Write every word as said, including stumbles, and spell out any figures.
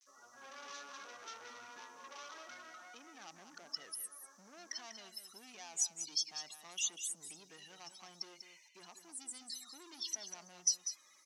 Im Namen Gottes. Nur keine Frühjahrsmüdigkeit vorschützen, liebe Hörerfreunde. Wir hoffen, Sie sind fröhlich versammelt